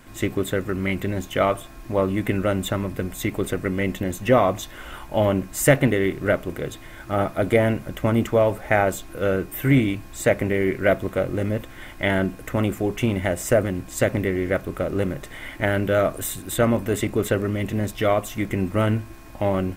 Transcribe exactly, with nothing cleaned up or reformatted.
S Q L Server maintenance jobs? Well, you can run some of the S Q L Server maintenance jobs on secondary replicas. Uh, again, twenty twelve has uh, three secondary replica limit, and twenty fourteen has seven secondary replica limit. And uh, s some of the S Q L Server maintenance jobs you can run on